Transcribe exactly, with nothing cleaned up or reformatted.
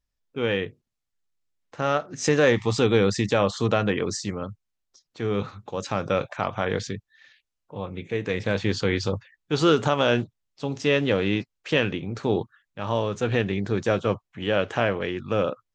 对，他现在不是有个游戏叫《苏丹的游戏》吗？就国产的卡牌游戏。哦，你可以等一下去搜一搜，就是他们中间有一片领土，然后这片领土叫做比尔泰维勒，